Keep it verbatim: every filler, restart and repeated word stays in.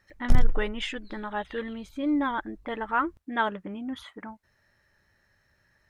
Ama deg wayen icudden ɣer tulmisin neɣ n talɣa neɣ lebni n usefru.